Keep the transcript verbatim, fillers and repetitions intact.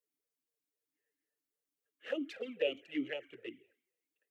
How toned up do you have to be